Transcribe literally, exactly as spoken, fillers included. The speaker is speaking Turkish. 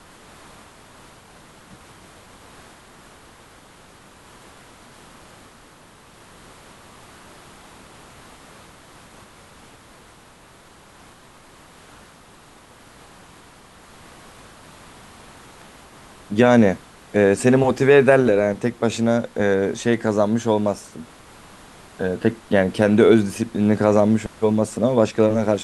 Yani e, seni motive ederler. Yani tek başına e, şey kazanmış olmazsın. E, tek yani kendi öz disiplinini kazanmış olmazsın ama başkalarına karşı